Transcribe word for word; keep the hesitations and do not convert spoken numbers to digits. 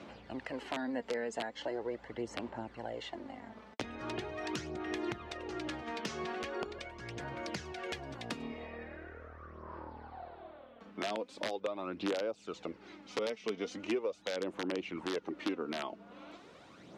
and confirm that there is actually a reproducing population there. Now it's all done on a G I S system, so they actually just give us that information via computer now.